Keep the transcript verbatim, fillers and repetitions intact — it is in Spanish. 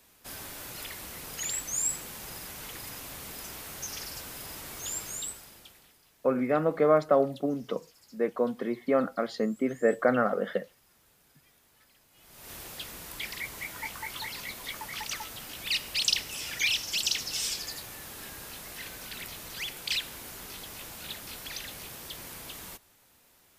olvidando que basta un punto de contrición al sentir cercana la vejez.